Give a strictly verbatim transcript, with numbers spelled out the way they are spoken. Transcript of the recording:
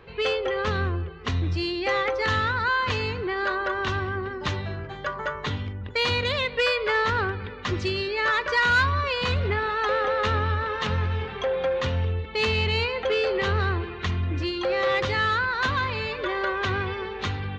बिना जिया जाए ना, तेरे बिना जिया जाए ना, तेरे बिना जिया जाए ना।